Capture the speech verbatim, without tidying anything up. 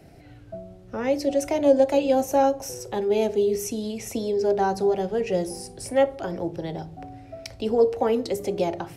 Alright, so just kind of look at your socks, and wherever you see seams or darts or whatever, just snip and open it up. The whole point is to get a